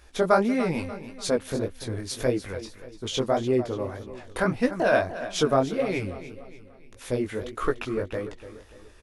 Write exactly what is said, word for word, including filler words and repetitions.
"Chevalier," said Philip to his favourite, the Chevalier de Lorraine, "come hither, Chevalier." The favourite quickly obeyed.